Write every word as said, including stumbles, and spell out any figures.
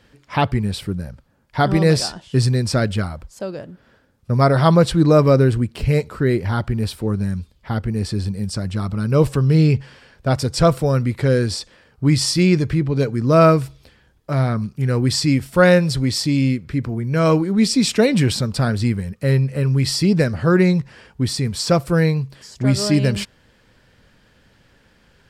happiness for them. Happiness oh is an inside job. So good. No matter how much we love others, we can't create happiness for them. Happiness is an inside job. And I know for me, that's a tough one because we see the people that we love. Um, you know, we see friends, we see people we know, we, we see strangers sometimes even, and, and we see them hurting. We see them suffering. Struggling. We see them.